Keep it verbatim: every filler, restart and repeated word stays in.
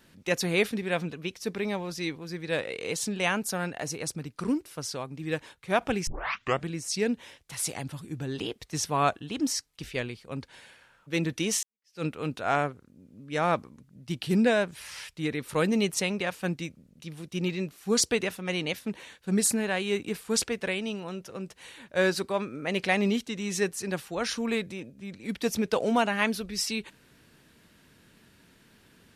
der zu helfen, die wieder auf den Weg zu bringen, wo sie, wo sie wieder essen lernt, sondern also erstmal die Grundversorgung, die wieder körperlich stabilisieren, dass sie einfach überlebt. Das war lebensgefährlich. Und wenn du das und, und äh, ja, die Kinder, die ihre Freunde nicht sehen dürfen, die, die, die nicht in Fußball dürfen, meine Neffen vermissen halt auch ihr, ihr Fußballtraining und, und äh, sogar meine kleine Nichte, die ist jetzt in der Vorschule, die, die übt jetzt mit der Oma daheim so ein bisschen.